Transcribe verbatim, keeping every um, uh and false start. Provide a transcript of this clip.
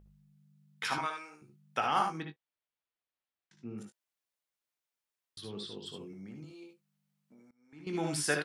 kann man da mit so so so 'n Mini Minimum-Set